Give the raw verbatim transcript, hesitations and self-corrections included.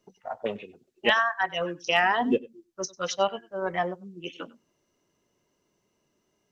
Ya, ada hujan, ya. Terus bocor ke dalam gitu.